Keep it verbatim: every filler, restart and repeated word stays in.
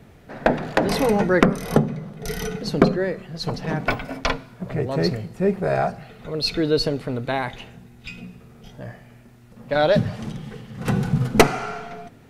This one won't break. This one's great. This one's happy. Okay, loves take, me. take that. I'm going to screw this in from the back. There. Got it?